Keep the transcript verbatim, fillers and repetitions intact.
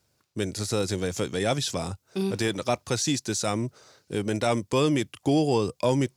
Men så sad jeg og tænkte, hvad, hvad jeg vil svare. Mm. Og det er ret præcis det samme. Men der er både mit gode råd og mit